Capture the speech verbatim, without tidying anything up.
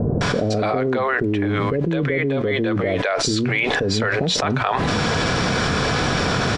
uh, go to w w w dot screen surgeons dot com.